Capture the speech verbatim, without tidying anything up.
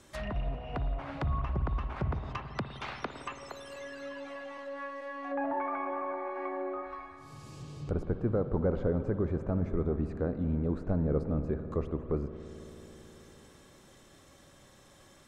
Perspektywa pogarszającego się stanu środowiska i nieustannie rosnących kosztów pozytywnych